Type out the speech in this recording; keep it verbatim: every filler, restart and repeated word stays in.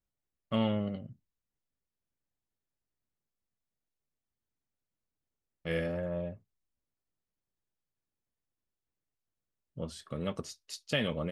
うん。ええ、確かになんかち、ちっちゃいのがね、